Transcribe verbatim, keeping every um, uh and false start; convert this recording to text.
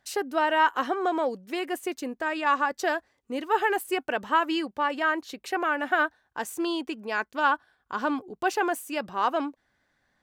प्रशिक्षद्वारा अहं मम उद्वेगस्य, चिन्तायाः च निर्वहणस्य प्रभावी उपायान् शिक्षमाणः अस्मि इति ज्ञात्वा अहम् उपशमस्य भावम्